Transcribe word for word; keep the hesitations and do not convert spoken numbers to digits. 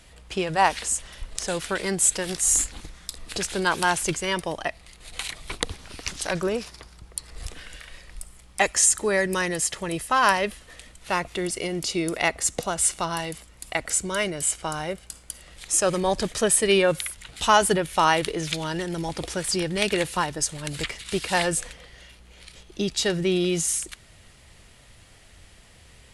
p of x. So for instance, just in that last example, it's ugly, x squared minus twenty-five factors into x plus five, x minus five. So the multiplicity of positive five is one and the multiplicity of negative five is one, because each of these